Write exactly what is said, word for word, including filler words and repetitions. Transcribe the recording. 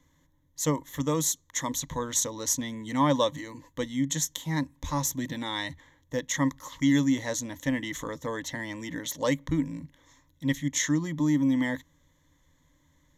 So for those Trump supporters still listening, you know I love you, but you just can't possibly deny that Trump clearly has an affinity for authoritarian leaders like Putin. And if you truly believe in the American